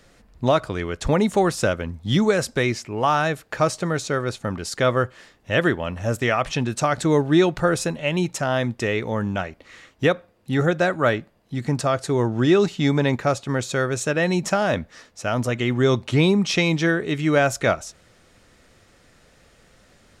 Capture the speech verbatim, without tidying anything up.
Luckily, with twenty-four seven U S-based live customer service from Discover, everyone has the option to talk to a real person anytime, day or night. Yep, you heard that right. You can talk to a real human in customer service at any time. Sounds like a real game changer if you ask us.